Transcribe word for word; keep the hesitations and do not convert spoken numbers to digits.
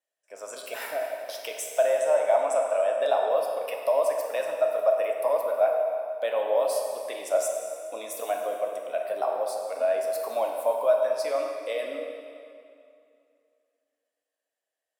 que sos el que, el que expresa, digamos, a través de la voz, porque todos expresan, tanto el batería, todos, ¿verdad? Pero vos utilizas un instrumento muy particular que es la voz, ¿verdad? Y eso es como el foco de atención en